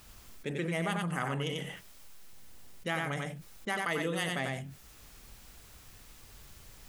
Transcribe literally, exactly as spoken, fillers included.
เป็นเป็นไงบ้างคำถามวันนี้ยากไหมยากไปหรือง่ายไป